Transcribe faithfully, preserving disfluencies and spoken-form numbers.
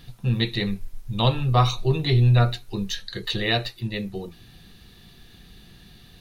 mit dem Nonnenbach ungehindert und geklärt in den Boden.